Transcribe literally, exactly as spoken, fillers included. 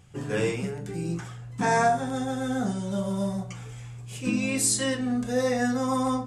Playing piano, he's sitting piano.